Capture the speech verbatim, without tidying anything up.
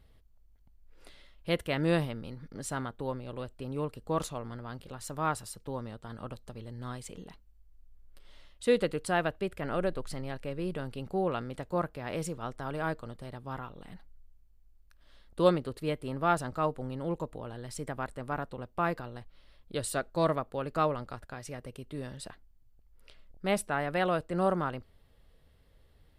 Hetkeä myöhemmin sama tuomio luettiin julki Korsholman vankilassa Vaasassa tuomiotaan odottaville naisille. Syytetyt saivat pitkän odotuksen jälkeen vihdoinkin kuulla, mitä korkea esivalta oli aikonut heidän varalleen. Tuomitut vietiin Vaasan kaupungin ulkopuolelle sitä varten varatulle paikalle, jossa korvapuoli kaulankatkaisija teki työnsä. Mestaaja veloitti normaalin